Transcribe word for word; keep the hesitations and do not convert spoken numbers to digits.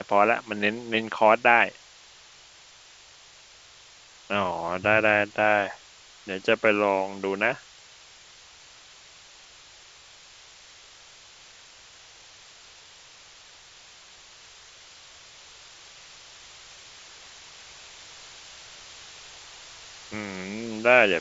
พอละมันเน้นเน้นคอร์สได้อ๋อได้ได้ได้เดี๋ยวจะไปลองดูนะอืมได้เดี๋ยว